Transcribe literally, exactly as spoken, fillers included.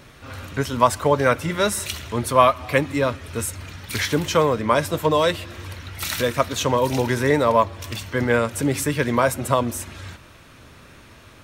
ein bisschen was Koordinatives. Und zwar kennt ihr das bestimmt schon, oder die meisten von euch. Vielleicht habt ihr es schon mal irgendwo gesehen, aber ich bin mir ziemlich sicher, die meisten haben es